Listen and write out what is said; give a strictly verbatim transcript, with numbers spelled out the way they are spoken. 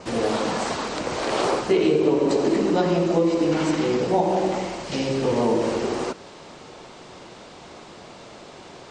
で、えーと、ちょっと曲が変更していますけれども、えーと